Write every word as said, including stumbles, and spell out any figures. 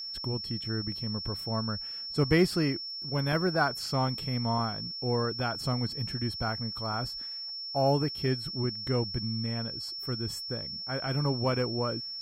school teacher who became a performer. So basically, whenever that song came on or that song was introduced back in class, all the kids would go bananas for this thing. I, I don't know what it was.